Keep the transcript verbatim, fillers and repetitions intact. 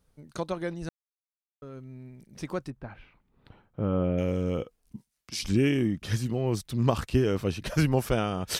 quand tu organises un... Euh, c'est quoi tes tâches? euh... Je l'ai quasiment tout marqué, enfin j'ai quasiment fait un,